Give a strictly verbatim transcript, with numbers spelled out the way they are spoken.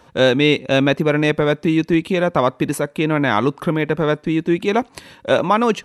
මේ මැතිවරණය පැවැත්විය යුතුයි කියලා. තවත් පිරිසක් කියනවා නෑ අලුත් ක්‍රමයට පැවැත්විය යුතුයි කියලා. මනෝජ්